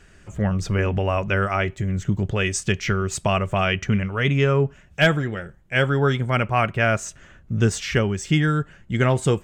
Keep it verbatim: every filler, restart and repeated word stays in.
Platforms available out there: iTunes, Google Play, Stitcher, Spotify, TuneIn Radio, everywhere. Everywhere you can find a podcast, this show is here. You can also